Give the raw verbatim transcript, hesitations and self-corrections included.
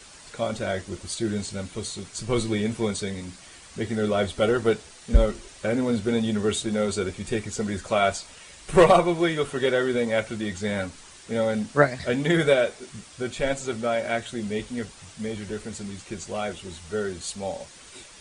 contact with the students, and I'm supposedly influencing and making their lives better. But you know, anyone who's been in university knows that if you take somebody's class, probably you'll forget everything after the exam. You know, and right. I knew that the chances of my actually making a major difference in these kids' lives was very small.